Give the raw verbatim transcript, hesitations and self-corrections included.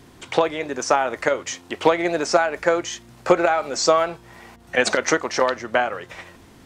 plug into the side of the coach. You plug it into the side of the coach, put it out in the sun, and it's going to trickle charge your battery.